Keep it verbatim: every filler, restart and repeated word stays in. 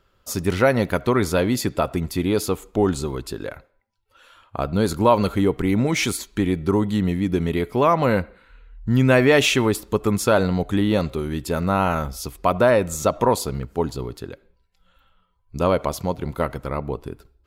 содержание которой зависит от интересов пользователя. Одно из главных ее преимуществ перед другими видами рекламы – ненавязчивость потенциальному клиенту, ведь она совпадает с запросами пользователя. Давай посмотрим, как это работает.